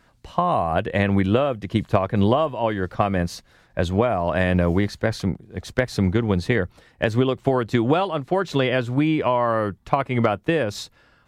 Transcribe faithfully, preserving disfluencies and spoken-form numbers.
pod, and we love to keep talking. Love all your comments as well, and uh, we expect some expect some good ones here as we look forward to. Well, unfortunately, as we are talking about this,